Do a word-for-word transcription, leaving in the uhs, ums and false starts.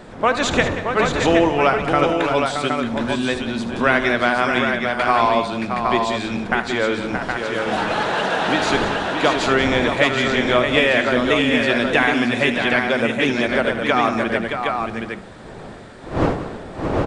But I just kept bored of all that kind of constant relentless bragging about how many cars and bitches and patios and bits of guttering and hedges and got, yeah, I've got leaves and a dam and a hedge and I've got a thing, I've got a garden with a garden.